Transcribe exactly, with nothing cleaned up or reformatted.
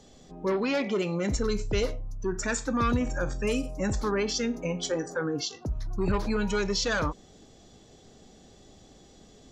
where we are getting mentally fit through testimonies of faith, inspiration, and transformation. We hope you enjoy the show.